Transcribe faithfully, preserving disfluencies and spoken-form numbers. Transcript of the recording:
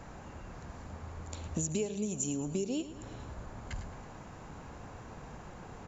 сбер лидии убери